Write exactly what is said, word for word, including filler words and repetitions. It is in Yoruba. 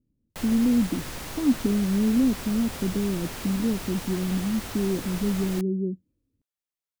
orílẹ̀-èdè. Fún àpẹẹrẹ, àwọn ilé-ẹ̀kọ́ alákọ̀ọ́bẹ̀rẹ̀ àti ilé-ẹ̀kọ́ girama ń ṣe àjọyọ̀ ayẹyẹ